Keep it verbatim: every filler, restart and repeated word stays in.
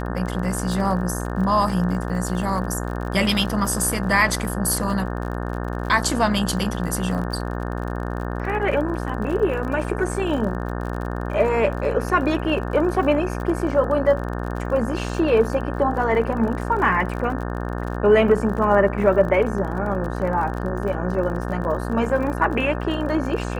dentro desses jogos, morrem dentro desses jogos e alimentam uma sociedade que funciona ativamente dentro desses jogos. Cara, eu não sabia, mas tipo assim, é, eu sabia que, eu não sabia nem que esse jogo ainda, tipo, existia. Eu sei que tem uma galera que é muito fanática. Eu lembro, assim, que tem uma galera que joga dez anos, sei lá, quinze anos jogando esse negócio, mas eu não sabia que ainda existia